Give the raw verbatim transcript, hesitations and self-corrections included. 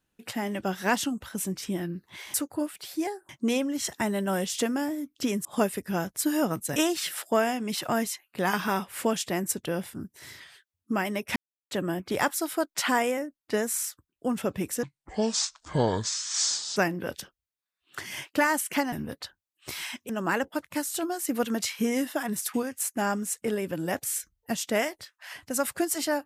kleine Überraschung präsentieren. Zukunft hier, nämlich eine neue Stimme, die ins häufiger zu hören sind. Ich freue mich, euch Glaha vorstellen zu dürfen. Meine Stimme, die ab sofort Teil des unverpixelten Podcasts sein wird. Klar ist keiner wird. Die normale Podcast-Stimme, sie wurde mit Hilfe eines Tools namens Eleven Labs erstellt, das auf künstlicher